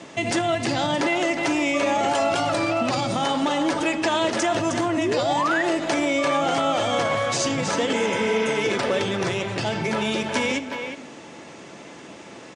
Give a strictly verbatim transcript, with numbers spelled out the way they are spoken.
जो ध्यान किया महामंत्र का जब गुणगान किया, शीतल पल में अग्नि की